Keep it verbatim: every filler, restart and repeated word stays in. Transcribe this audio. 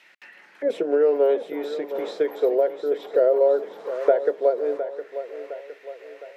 Here's some real nice U sixty-six Electra Skylark backup lightning.